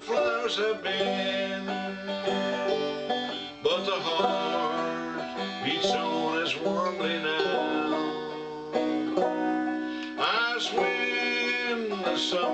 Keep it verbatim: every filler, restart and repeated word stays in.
flowers have been, but the heart beats on as warmly now as when the summer